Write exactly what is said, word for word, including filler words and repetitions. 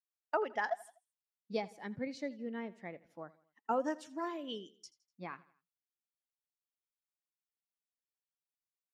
Oh, it does? Yes, I'm pretty sure you and I have tried it before. Oh, that's right. Yeah.